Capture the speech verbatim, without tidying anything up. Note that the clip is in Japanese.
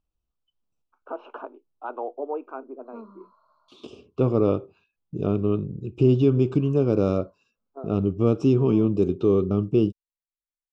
確かに、あの、重い感じがないんで。だから、あの、ページをめくりながら、あの分厚い本を読んでると何ページ